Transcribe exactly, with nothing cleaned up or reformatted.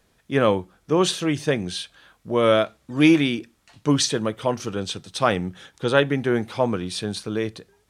You know, those three things were really boosted my confidence at the time, because I'd been doing comedy since the late